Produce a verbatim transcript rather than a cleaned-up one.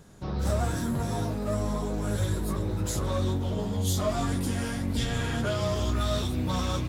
Troubles, I can't get out of my